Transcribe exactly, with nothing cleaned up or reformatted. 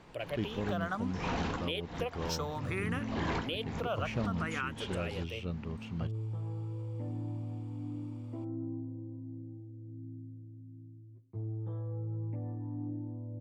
प्रकटीकरणं नेत्रक्षोभेण नेत्ररक्ततया च जायते।